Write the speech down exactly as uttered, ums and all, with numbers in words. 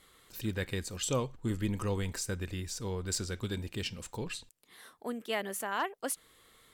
three decades or so, we've been growing steadily. So this is a good indication, of course. उनके अनुसार उस